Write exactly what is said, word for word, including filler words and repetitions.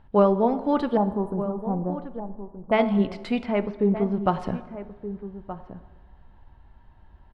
Boil one quart of lentils until tender. Then heat two tablespoonfuls of butter.